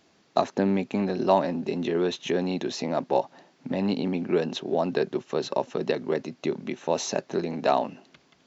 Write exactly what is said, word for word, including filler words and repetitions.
after making the long and dangerous journey to Singapore, many immigrants wanted to first offer their gratitude before settling down